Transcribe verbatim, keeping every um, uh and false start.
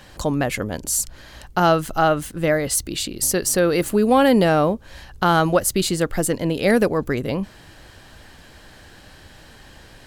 measurements of of various species. So, so if we want to know um, what species are present in the air that we're breathing,